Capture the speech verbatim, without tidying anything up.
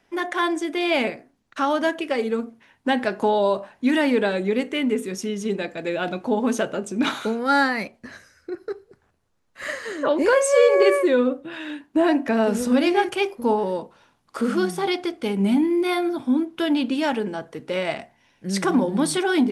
こんな感じで、顔だけが色、なんかこう、ゆらゆら揺れてんですよ、シージー の中で、あの候補者たちの。怖い。おかしいんえですよ。なんか、それがー、えー、結怖い。構工夫さうん。れてて、年々本当にリアルになってて、うんうしかも面ん白いん